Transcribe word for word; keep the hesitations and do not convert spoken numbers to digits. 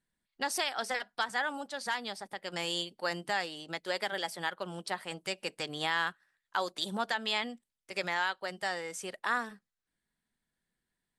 No sé, o sea, pasaron muchos años hasta que me di cuenta y me tuve que relacionar con mucha gente que tenía autismo también, de que me daba cuenta de decir, ah,